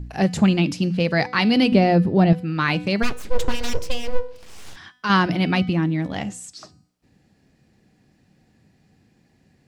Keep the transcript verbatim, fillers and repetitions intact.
a twenty nineteen favorite. I'm going to give one of my favorites from twenty nineteen, um, and it might be on your list.